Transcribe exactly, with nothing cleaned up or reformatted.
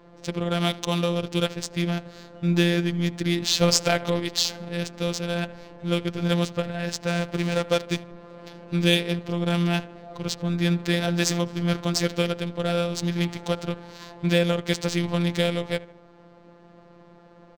Este programa con la obertura festiva de Dmitri Shostakovich. Esto será lo que tendremos para esta primera parte del programa correspondiente al décimo primer concierto de la temporada dos mil veinticuatro de la Orquesta Sinfónica de Loja.